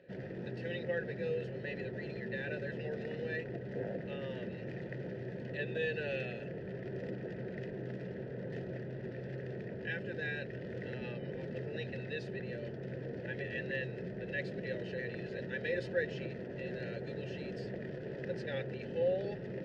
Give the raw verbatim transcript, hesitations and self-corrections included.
the tuning part of it goes, but maybe the reading your data, there's more than one way. Um, and then uh, after that, um, I'll put the link in this video. I mean, and then the next video I'll show you how to use it. I made a spreadsheet in uh, Google Sheets that's got the whole